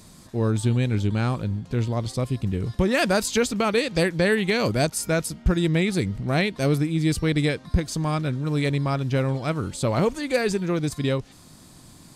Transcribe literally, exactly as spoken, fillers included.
or zoom in or zoom out, and there's a lot of stuff you can do. But yeah, that's just about it. There, there you go. That's that's pretty amazing, right? That was the easiest way to get Pixelmon and really any mod in general ever. So I hope that you guys enjoyed this video.